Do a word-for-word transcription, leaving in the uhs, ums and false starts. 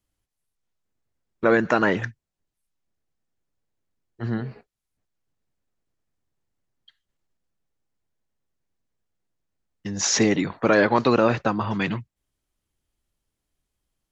La ventana ahí. Ujú. En serio, pero allá cuántos grados está más o menos.